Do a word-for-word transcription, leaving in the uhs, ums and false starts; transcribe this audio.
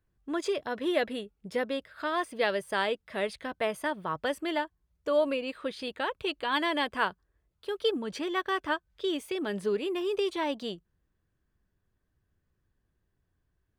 मुझे अभी अभी जब एक खास व्यावसायिक खर्च का पैसा वापस मिला तो मेरी खुशी का ठिकाना न था, क्योंकि मुझे लगा था कि इसे मंजूरी नहीं दी जाएगी।